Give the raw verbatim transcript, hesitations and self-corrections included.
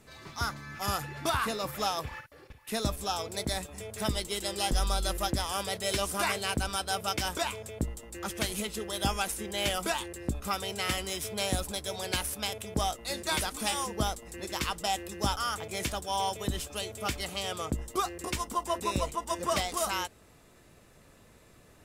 Uh, uh, killer flow. Killer flow, nigga. Come and get them like a motherfucker. Armadillo coming out the motherfucker. I straight hit you with a rusty nail. Call me nine inch nails, nigga. When I smack you up, nigga, I crack you up, nigga. I back you up uh, against the wall with a straight fucking hammer. Yeah, the backside.